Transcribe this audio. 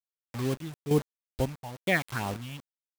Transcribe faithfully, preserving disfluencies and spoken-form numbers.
รู้ที่สุดผมขอแก้ข่าวนี้